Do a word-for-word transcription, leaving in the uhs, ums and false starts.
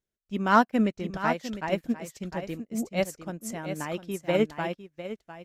Die Marke mit den drei Streifen ist hinter dem U S-Konzern Nike weltweit